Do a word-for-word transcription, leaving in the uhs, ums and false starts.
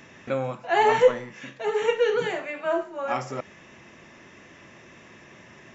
No. I like to look at people phone.